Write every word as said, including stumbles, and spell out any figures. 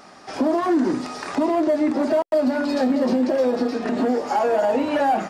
Curul, curul de diputados han elegido sentado de su Algarabía.